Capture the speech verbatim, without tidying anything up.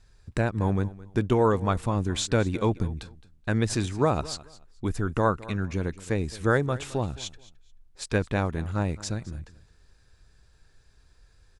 At that moment, the door of my father's study opened, and Missus Rusk, with her dark, energetic face very much flushed, stepped out in high excitement.